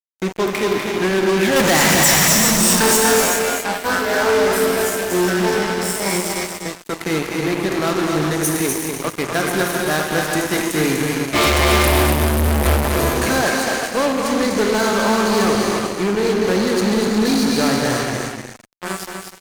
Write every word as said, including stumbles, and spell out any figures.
Porque we heard that. Okay, make it louder in the next take. Okay, that's enough of that. Let's do take three. Cut! Why would you make the loud audio? You made my ears need to leave, guy.